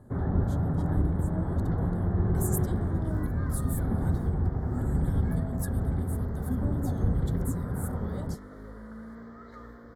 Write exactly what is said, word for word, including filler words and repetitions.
Wahrscheinlich einige von euch die Bilder. Es ist dann auch sofort. Nun haben wir uns über den Erfolg der Frauennationalmannschaft sehr erfreut.